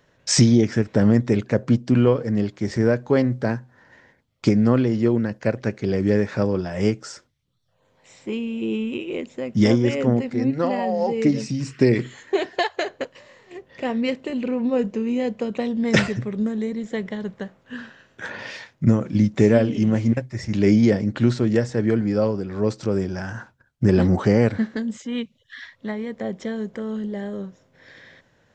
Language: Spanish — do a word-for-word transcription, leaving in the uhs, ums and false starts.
Sí, exactamente, el capítulo en el que se da cuenta que no leyó una carta que le había dejado la ex. Sí, Y ahí es exactamente, como es que, muy no, ¿qué flashero. hiciste? Cambiaste el rumbo de tu vida totalmente por no leer esa carta. No, literal, Sí, imagínate si leía, incluso ya se había olvidado del rostro de la, de la mujer. sí, la había tachado de todos lados.